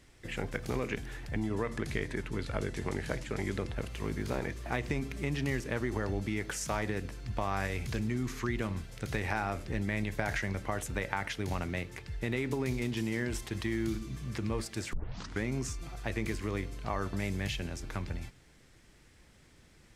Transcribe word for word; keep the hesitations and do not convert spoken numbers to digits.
technology, and you replicate it with additive manufacturing. You don't have to redesign it. I think engineers everywhere will be excited by the new freedom that they have in manufacturing the parts that they actually want to make. Enabling engineers to do the most disruptive things, I think, is really our main mission as a company.